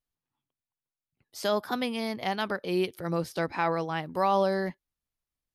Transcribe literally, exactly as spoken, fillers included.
So coming in at number eight for most star power Lion Brawler,